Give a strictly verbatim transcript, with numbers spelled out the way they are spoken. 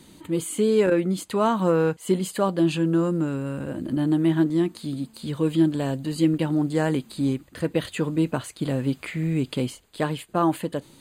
Mais c'est une histoire, euh, c'est l'histoire d'un jeune homme, euh, d'un Amérindien qui, qui revient de la Deuxième Guerre mondiale et qui est très perturbé par ce qu'il a vécu et qui n'arrive pas en fait à